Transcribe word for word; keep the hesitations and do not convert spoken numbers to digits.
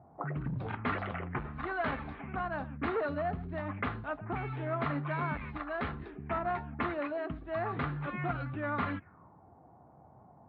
You look photorealistic. Of course you're only dark. You look photorealistic. Of course you're only